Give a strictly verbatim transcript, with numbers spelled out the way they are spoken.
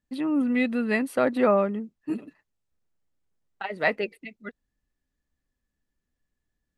De uns mil e duzentos só de óleo. Mas vai ter que ser por